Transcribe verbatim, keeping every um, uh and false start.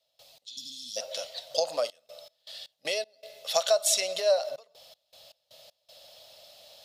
aytdi, qo'rqmagin. Men faqat senga bir